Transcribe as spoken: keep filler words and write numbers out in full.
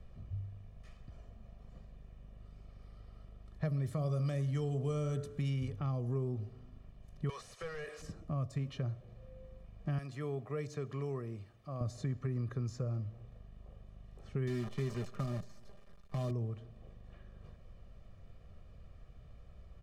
Heavenly Father, may your word be our rule, your Spirit our teacher, and your greater glory our supreme concern. Through Jesus Christ, our Lord.